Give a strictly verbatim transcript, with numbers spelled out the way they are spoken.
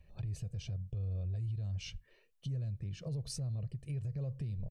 A részletesebb leírás, kijelentés azok számára, akit érdekel a téma.